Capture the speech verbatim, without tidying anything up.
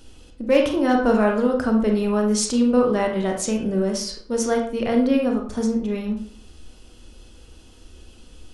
The breaking up of our little company when the steamboat landed at Saint Louis was like the ending of a pleasant dream.